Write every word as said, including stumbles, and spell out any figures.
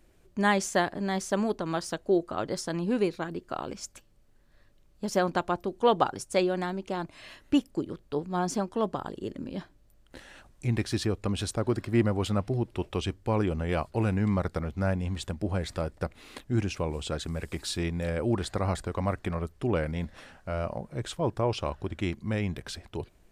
näissä, näissä muutamassa kuukaudessa niin hyvin radikaalisti. Ja se on tapahtunut globaalisti. Se ei ole enää mikään pikkujuttu, vaan se on globaali ilmiö. Indeksisijoittamisesta on kuitenkin viime vuosina puhuttu tosi paljon ja olen ymmärtänyt näin ihmisten puheista, että Yhdysvalloissa esimerkiksi uudesta rahasta, joka markkinoille tulee, niin eikö valtaosa kuitenkin me indeksi tuo?